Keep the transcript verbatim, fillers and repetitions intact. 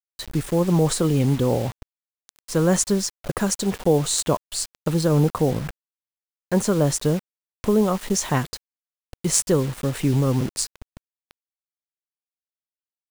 before the mausoleum door. Sir Leicester's accustomed horse stops of his own accord, and Sir Leicester, pulling off his hat, is still for a few moments.